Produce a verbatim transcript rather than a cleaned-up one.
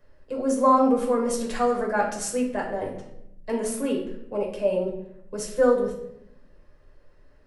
It was long before Mister Tulliver got to sleep that night, and the sleep, when it came, was filled with